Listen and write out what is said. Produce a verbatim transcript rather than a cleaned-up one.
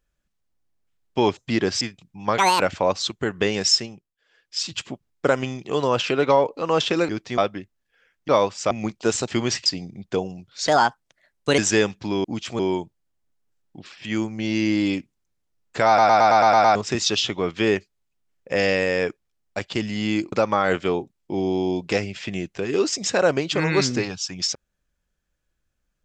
Pô, pira, se uma galera falar super bem assim, se tipo, pra mim eu não achei legal, eu não achei legal, eu tenho, sabe? Legal, sabe? Muito dessa filme assim. Então, sei lá. Por exemplo, o último, o filme. Cara, não sei se já chegou a ver. É aquele da Marvel, o Guerra Infinita. Eu, sinceramente, eu não gostei, Hum, assim, sabe?